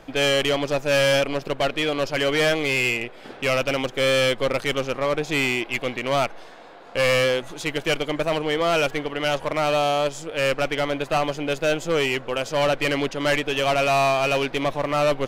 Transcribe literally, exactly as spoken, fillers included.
Íbamos a hacer nuestro partido, no salió bien y, y ahora tenemos que corregir los errores y, y continuar. Eh, sí que es cierto que empezamos muy mal, las cinco primeras jornadas eh, prácticamente estábamos en descenso y por eso ahora tiene mucho mérito llegar a la, a la última jornada pues